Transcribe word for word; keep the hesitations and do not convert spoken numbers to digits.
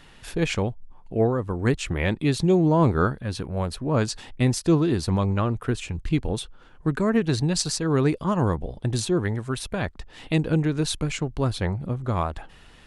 official or of a rich man is no longer, as it once was, and still is among non-Christian peoples, regarded as necessarily honorable and deserving of respect, and under the special blessing of God.